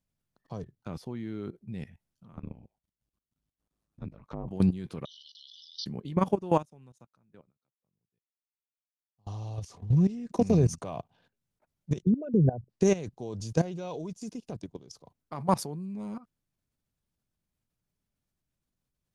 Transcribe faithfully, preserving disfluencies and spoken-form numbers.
はい。だからそういうね、あの、なんだろう、カーボンニュートラルも今ほどはそんな盛んではなかったので。ああ、そういうことですか。うん、で、今になって、こう、時代が追いついてきたということですか？あ、まあ、そんな